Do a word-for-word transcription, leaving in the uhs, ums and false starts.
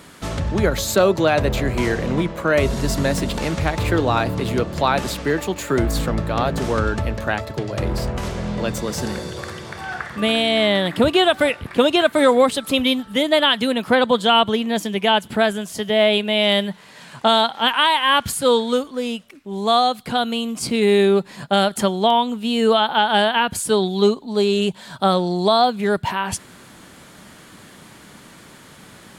We are so glad that you're here, and we pray that this message impacts your life as you apply the spiritual truths from God's Word in practical ways. Let's listen in. Man, can we get up for can we get up for your worship team? Didn't they not do an incredible job leading us into God's presence today, man? Uh, I, I absolutely love coming to uh, to Longview. I, I absolutely uh, love your pastor.